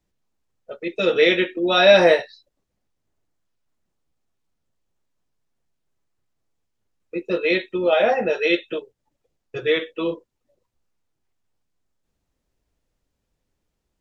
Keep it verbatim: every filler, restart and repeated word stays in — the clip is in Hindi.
अभी तो रेड टू आया है। अभी तो रेड टू आया है ना, रेड टू। Red to.